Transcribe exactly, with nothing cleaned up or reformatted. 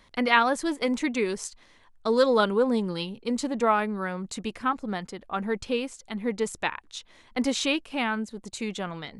and Alice was introduced, a little unwillingly, into the drawing-room to be complimented on her taste and her dispatch, and to shake hands with the two gentlemen.